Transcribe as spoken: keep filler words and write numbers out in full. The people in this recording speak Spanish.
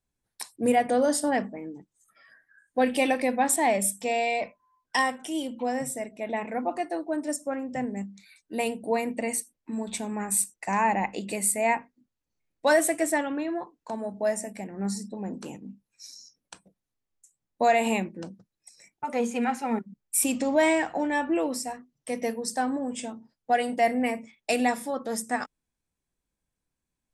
Mira, todo eso depende. Porque lo que pasa es que aquí puede ser que la ropa que tú encuentres por internet la encuentres mucho más cara y que sea, puede ser que sea lo mismo, como puede ser que no. No sé si tú me entiendes. Por ejemplo, Ok, sí, más o menos. si tú ves una blusa que te gusta mucho por internet, en la foto está